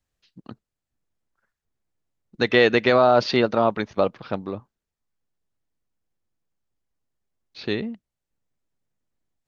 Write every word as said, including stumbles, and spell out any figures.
¿De qué, de qué va así el trama principal, por ejemplo? ¿Sí?